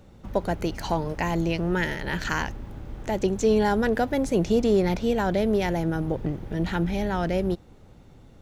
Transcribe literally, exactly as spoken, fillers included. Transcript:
ปกติของการเลี้ยงหมานะคะแต่จริงๆแล้วมันก็เป็นสิ่งที่ดีนะที่เราได้มีอะไรมาบ่นมันทำให้เราได้มี